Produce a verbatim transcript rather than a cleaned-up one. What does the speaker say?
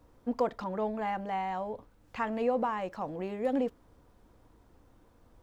กฎของโรงแรมแล้วทางนโยบายของเรื่อง